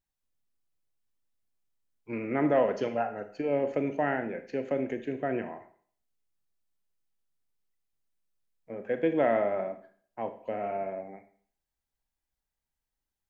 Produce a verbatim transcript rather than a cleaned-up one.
Ừ, năm đầu ở trường bạn là chưa phân khoa nhỉ, chưa phân cái chuyên khoa nhỏ. Ừ, thế tức là học à,